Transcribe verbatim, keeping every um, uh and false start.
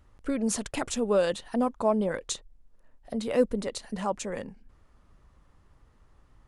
Prudence had kept her word and not gone near it, and he opened it and helped her in.